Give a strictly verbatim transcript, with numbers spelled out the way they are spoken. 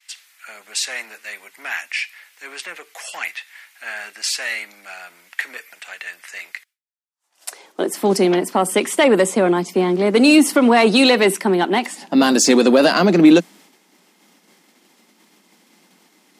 uh, were saying that they would match, there was never quite uh, the same um, commitment, I don't think. Well, it's fourteen minutes past six. Stay with us here on I T V Anglia. The news from where you live is coming up next. Amanda's here with the weather, and we're going to be looking...